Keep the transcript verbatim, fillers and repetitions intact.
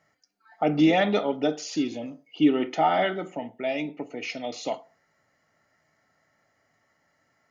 At the end of that season, he retired from playing professional soccer.